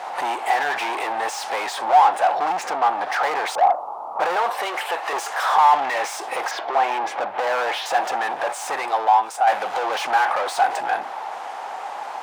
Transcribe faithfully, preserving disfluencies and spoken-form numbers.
the energy in this space wants, at least among the trader side. But I don't think that this calmness explains the bearish sentiment that's sitting alongside the bullish macro sentiment.